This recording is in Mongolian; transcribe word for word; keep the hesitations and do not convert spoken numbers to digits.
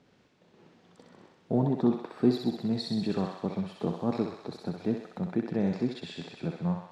Үүний тулд Facebook Messenger орох боломжтой ухаалаг утас, таблет, компьютерийн айлыг ч ашиглаж болно.